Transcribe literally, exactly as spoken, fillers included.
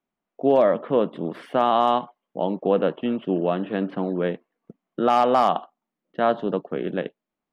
郭尔克祖萨阿王国的君主完全成为拉纳家族的傀儡。